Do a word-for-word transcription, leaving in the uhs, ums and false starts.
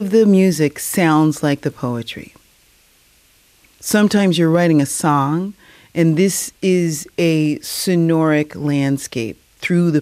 the music sounds like the poetry. Sometimes you're writing a song, and this is a sonoric landscape through the